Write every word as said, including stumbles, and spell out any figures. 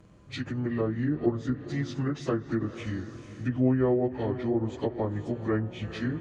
Chicken मिलाइए और इसे तीस मिनट साइड पे रखिए। भिगोया हुआ काजू और उसका पानी को ग्राइंड कीजिए